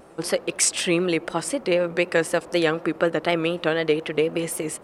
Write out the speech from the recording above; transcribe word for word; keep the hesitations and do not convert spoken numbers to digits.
Also extremely positive because of the young people that I meet on a day-to-day basis.